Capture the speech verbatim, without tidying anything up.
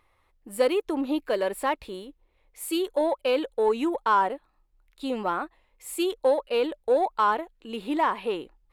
जरी तुम्ही कलरसाठी सीओएलओयूआर किंवा सीओएलओआर लिहिला आहे.